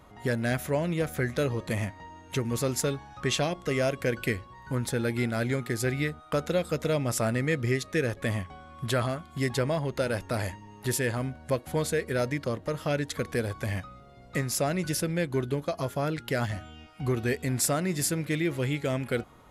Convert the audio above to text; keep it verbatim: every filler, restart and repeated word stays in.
या नेफ्रॉन या फिल्टर होते हैं जो मुसलसल पेशाब तैयार करके उनसे लगी नालियों के जरिए कतरा कतरा मसाने में भेजते रहते हैं, जहां ये जमा होता रहता है, जिसे हम वक्फों से इरादी तौर पर खारिज करते रहते हैं। इंसानी जिस्म में गुर्दों का अफ़ाल क्या है? गुर्दे इंसानी जिस्म के लिए वही काम करते